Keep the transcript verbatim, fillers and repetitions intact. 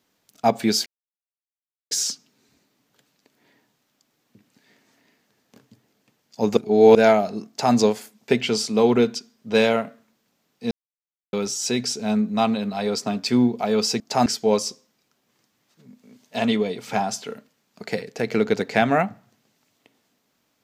obviously although there are tons of pictures loaded there in i O S six and none in i O S nine point two, i O S six tons was anyway faster. Okay, take a look at the camera.